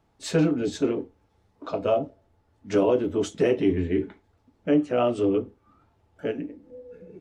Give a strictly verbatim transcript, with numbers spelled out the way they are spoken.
Sırf sırf kadar cevap dost dedi. Ben kiranzo ben